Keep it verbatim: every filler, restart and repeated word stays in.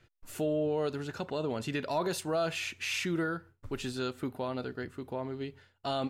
For there was a couple other ones. He did August Rush, Shooter, which is a Fuqua, another great Fuqua movie. Um,